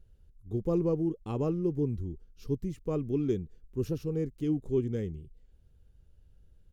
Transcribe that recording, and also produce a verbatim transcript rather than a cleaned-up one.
গোপালবাবুর আবাল্য বন্ধু সতীশ পাল বললেন, প্রশাসনের কেউ খোঁজ নেয়নি।